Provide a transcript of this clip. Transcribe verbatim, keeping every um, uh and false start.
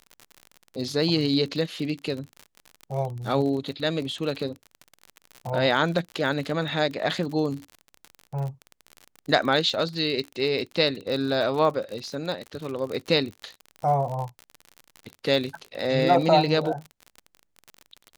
ازاي هي تلف بيك كده اه بالظبط. او تتلم بسهولة كده؟ اه. آه، عندك يعني كمان حاجة اخر جون. مم. لا معلش، قصدي الت- التالت الرابع، استنى، التالت ولا الرابع؟ التالت. اه اه. التالت، آه، اللقطة مين اللي يعني جابه؟ بقى.